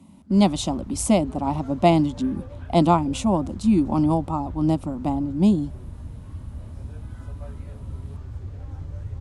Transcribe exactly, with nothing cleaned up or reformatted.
Never shall it be said that I have abandoned you, and I am sure that you, on your part, will never abandon me.